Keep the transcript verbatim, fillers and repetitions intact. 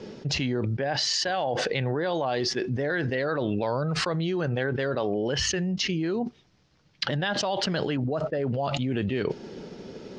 to your best self and realize that they're there to learn from you and they're there to listen to you. And that's ultimately what they want you to do.